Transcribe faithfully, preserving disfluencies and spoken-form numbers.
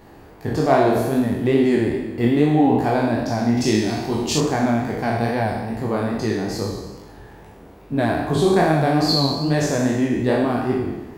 Ka̱ta̱-ɓa la̱ lelire elemo nkala nata ni te na ko cok kanan ka̱ daga ni ka̱ ɓa ni te na so na ku so kanandang so mesa ni jama'a